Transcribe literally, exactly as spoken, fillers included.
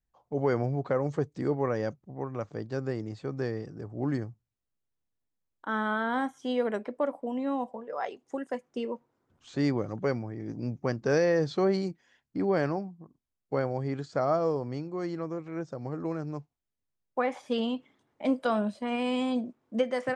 O podemos buscar un festivo por allá por las fechas de inicios de, de julio. Ah, sí, yo creo que por junio o julio hay full festivo. Sí, bueno, podemos ir un puente de eso y, y bueno, podemos ir sábado, domingo y nosotros regresamos el lunes, ¿no? Pues sí, entonces, desde hace